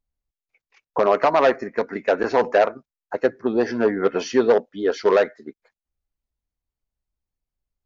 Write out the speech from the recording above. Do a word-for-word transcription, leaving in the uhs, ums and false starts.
Quan el camp elèctric aplicat és altern, aquest produeix una vibració del piezoelèctric.